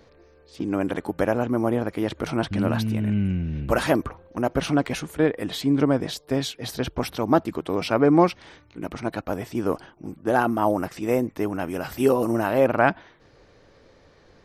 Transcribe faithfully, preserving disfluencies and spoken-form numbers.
sino en recuperar las memorias de aquellas personas que no las tienen. Por ejemplo, una persona que sufre el síndrome de estrés, estrés postraumático. Todos sabemos que una persona que ha padecido un drama, un accidente, una violación, una guerra,